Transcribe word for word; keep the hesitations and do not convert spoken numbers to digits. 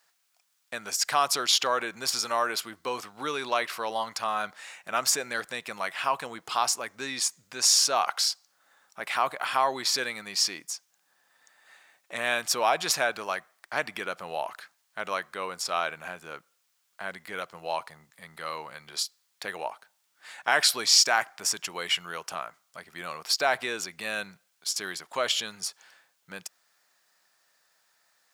and this concert started, and this is an artist we've both really liked for a long time, and I'm sitting there thinking, like, how can we possibly, like, these, this sucks. Like, how how are we sitting in these seats? And so I just had to, like, I had to get up and walk. I had to, like, go inside, and I had to, I had to get up and walk and, and go and just take a walk. I actually stacked the situation real time. Like, if you don't know what the stack is, again, a series of questions meant